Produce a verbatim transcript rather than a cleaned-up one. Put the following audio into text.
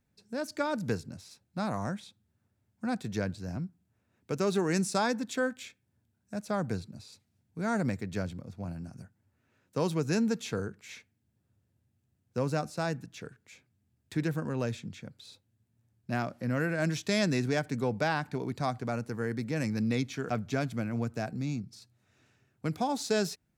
That's God's business, not ours. We're not to judge them. But those who are inside the church, that's our business. We are to make a judgment with one another. Those within the church, those outside the church. Two different relationships. Now, in order to understand these, we have to go back to what we talked about at the very beginning, the nature of judgment and what that means. When Paul says